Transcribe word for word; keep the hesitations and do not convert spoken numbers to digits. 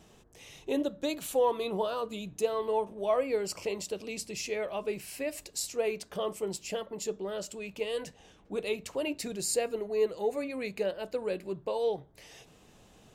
In the Big Four, meanwhile, the Del Norte Warriors clinched at least a share of a fifth straight conference championship last weekend with a twenty-two to seven win over Eureka at the Redwood Bowl.